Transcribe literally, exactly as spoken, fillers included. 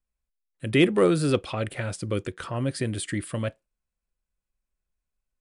Now, Data Bros is a podcast about the comics industry from a